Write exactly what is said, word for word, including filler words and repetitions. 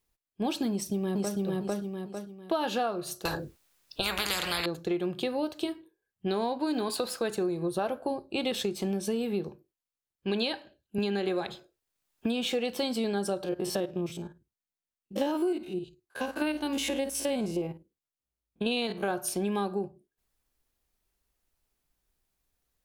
Можно не снимая не пальто? Снимая пальто? Снимая пальто? Пожалуйста. Юбиляр налил три рюмки водки, но Буйносов схватил его за руку и решительно заявил: «Мне не наливай. Мне еще рецензию на завтра писать нужно». «Да выпей. Какая там еще рецензия?» «Нет, братцы, не могу.